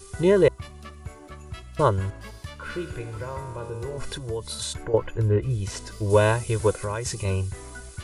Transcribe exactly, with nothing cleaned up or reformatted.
Nearly sun creeping round by the north towards the spot in the east where he would rise again.